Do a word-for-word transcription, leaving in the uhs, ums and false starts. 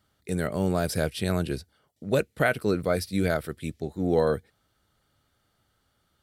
in their own lives have challenges. What practical advice do you have for people who are